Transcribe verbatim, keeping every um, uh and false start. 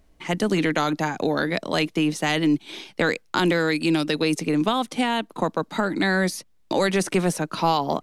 head to leader dog dot org, like Dave said, and they're under, you know, the ways to get involved tab, corporate partners, or just give us a call.